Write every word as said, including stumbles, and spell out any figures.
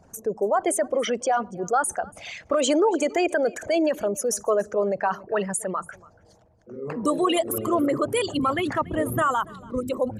Спілкуватися про життя, будь ласка. Про жінок, дітей та натхнення французького електронника. Ольга Семак. Доволі скромний готель і маленька прес-зала. Протягом